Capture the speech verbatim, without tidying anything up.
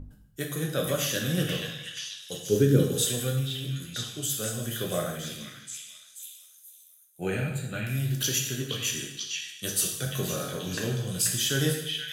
Jako je ta vaše, není to? Odpověděl oslovený v duchu svého vychování. Vojáci na něj vytřeštěli oči. Něco takového už dlouho neslyšeli